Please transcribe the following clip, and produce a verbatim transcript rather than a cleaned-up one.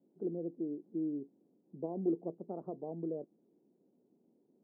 మీదకి ఈ బాంబులు కొత్త తరహా బాంబులు